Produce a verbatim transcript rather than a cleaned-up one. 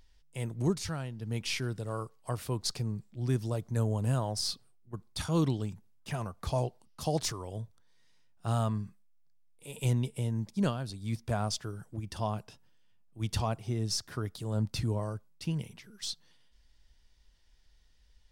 And we're trying to make sure that our, our folks can live like no one else. We're totally countercultural. Um, and, and, you know, I was a youth pastor. We taught, we taught his curriculum to our teenagers.